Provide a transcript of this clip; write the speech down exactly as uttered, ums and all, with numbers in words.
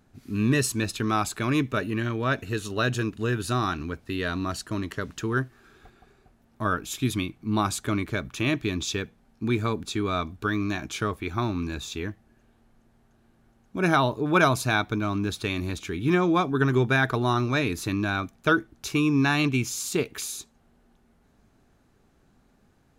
miss Mister Mosconi, but you know what? His legend lives on with the uh, Mosconi Cup Tour, or excuse me, Mosconi Cup Championship. We hope to uh, bring that trophy home this year. What the hell? What else happened on this day in history? You know what? We're going to go back a long ways. In uh, thirteen ninety-six,